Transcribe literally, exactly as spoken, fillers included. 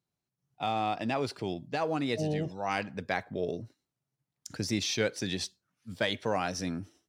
Uh, and that was cool. That one he had to do right at the back wall because his shirts are just vaporizing